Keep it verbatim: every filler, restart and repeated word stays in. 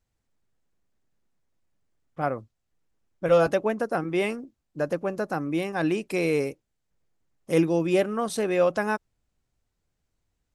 Claro. Pero date cuenta también, date cuenta también, Ali, que el gobierno se vio tan